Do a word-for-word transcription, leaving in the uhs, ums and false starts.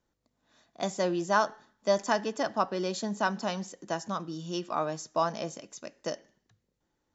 As a result, the targeted population sometimes does not behave or respond as expected.